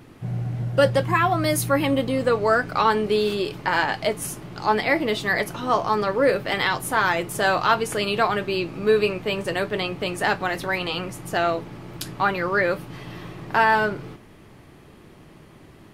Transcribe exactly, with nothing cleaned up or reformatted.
But the problem is for him to do the work on the, uh, it's on the air conditioner, it's all on the roof and outside, so obviously you don't want to be moving things and opening things up when it's raining, so on your roof. Um,